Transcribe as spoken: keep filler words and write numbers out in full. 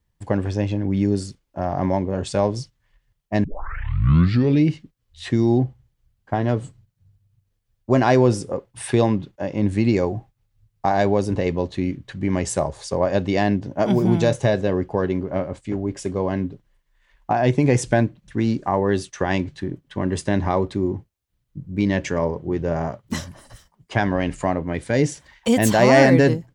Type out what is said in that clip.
conversation we use uh, among ourselves, and usually to kind of, when I was uh, filmed uh, in video, I wasn't able to to be myself. So I, at the end, uh, mm-hmm. we, we just had a recording a, a few weeks ago, and I, I think I spent three hours trying to to understand how to be natural with a camera in front of my face. It's and hard. I ended